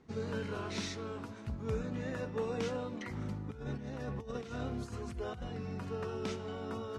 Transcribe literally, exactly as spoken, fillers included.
Raşa öne boyam, öne boyamsız dayda.